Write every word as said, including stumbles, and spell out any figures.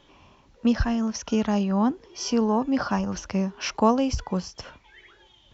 михайловский район село михайловское школа искусств